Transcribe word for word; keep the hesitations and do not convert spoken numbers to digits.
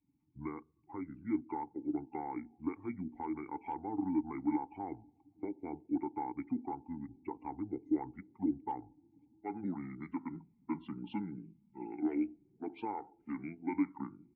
และให้หลีกเลี่ยงการออกกำลังกายและให้อยู่ภายในอาคารบ้านเรือนในเวลาค่ำเพราะความกดอากาศในช่วงกลางคืนจะทำให้หมอกควันพิษลงต่ำควันบุหรี่นี่จะเป็นเป็นสิ่งซึ่งเอ่อเรารับทราบเห็นและได้กลิ่น